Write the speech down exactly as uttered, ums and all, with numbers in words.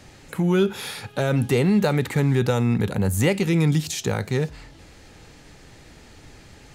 Cool, ähm, denn damit können wir dann mit einer sehr geringen Lichtstärke